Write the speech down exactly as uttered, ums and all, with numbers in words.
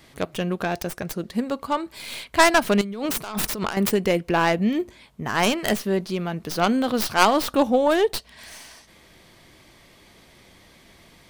Ich glaube, Gianluca hat das ganz gut hinbekommen. Keiner von den Jungs darf zum Einzeldate bleiben. Nein, es wird jemand Besonderes rausgeholt.